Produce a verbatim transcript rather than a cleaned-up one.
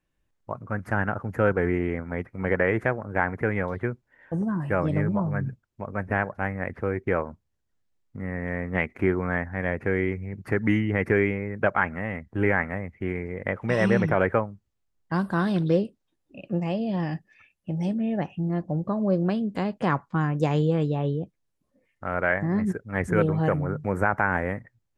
Bọn con trai nó không chơi, bởi vì mấy mấy cái đấy chắc bọn gái mới chơi nhiều ấy chứ. Đúng rồi, Kiểu dạ như đúng bọn con rồi. bọn con trai bọn anh lại chơi kiểu ờ, nhảy cừu này, hay là chơi chơi bi, hay chơi đập ảnh ấy, lừa ảnh ấy, thì em không biết em biết mấy trò À, đấy không? có có em biết. Em thấy à, em thấy mấy bạn à, cũng có nguyên mấy cái cọc à, dày là dày á. Ờ đấy, ngày đó, xưa ngày xưa nhiều đúng kiểu một, hình. một gia tài ấy.